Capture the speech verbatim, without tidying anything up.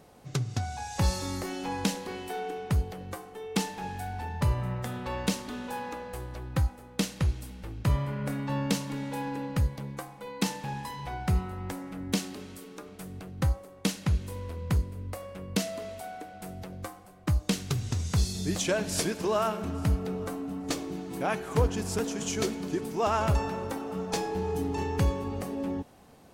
Печаль светла, как хочется чуть-чуть тепла.